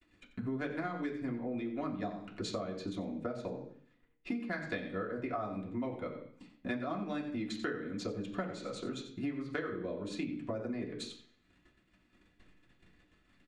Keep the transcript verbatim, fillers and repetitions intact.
who had now with him only one yacht besides his own vessel. He cast anchor at the island of Mocha, and unlike the experience of his predecessors, he was very well received by the natives.